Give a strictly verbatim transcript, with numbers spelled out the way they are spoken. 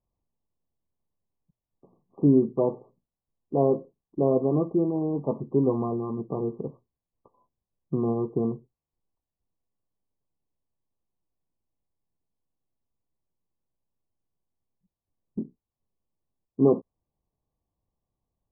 Sí, pues, la, la verdad no tiene capítulo malo, a mi parecer. No tiene. No,